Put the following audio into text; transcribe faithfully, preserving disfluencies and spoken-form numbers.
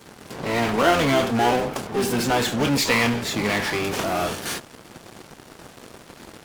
And rounding out the model is this nice wooden stand, so you can actually uh,